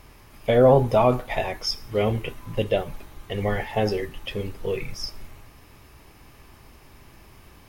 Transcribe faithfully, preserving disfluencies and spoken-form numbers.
Feral dog packs roamed the dump and were a hazard to employees.